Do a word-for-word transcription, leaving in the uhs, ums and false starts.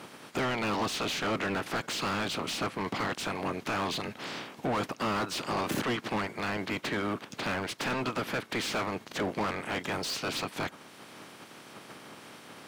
Their analysis showed an effect size of seven parts in one thousand, with odds of three point nine two times ten to the fifty-seventh to one against this effect.